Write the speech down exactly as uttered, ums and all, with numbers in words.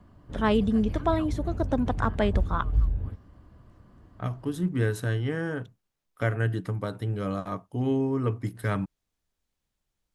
riding gitu paling suka ke tempat apa itu, Kak? Aku sih biasanya karena di tempat tinggal aku lebih gampang